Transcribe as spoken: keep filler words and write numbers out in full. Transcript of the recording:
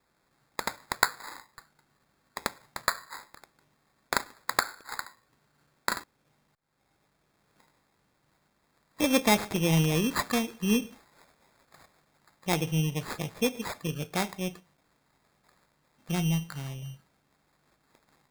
вытаскиваем яичко и складываем в салфеточку и вот так вот промокаем.